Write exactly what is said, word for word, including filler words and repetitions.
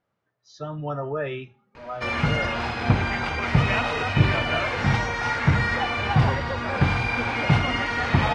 Some went away while I was there.